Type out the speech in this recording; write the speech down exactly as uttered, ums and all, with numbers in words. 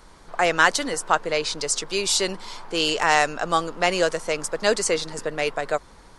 I imagine is population distribution, the um, among many other things, but no decision has been made by government.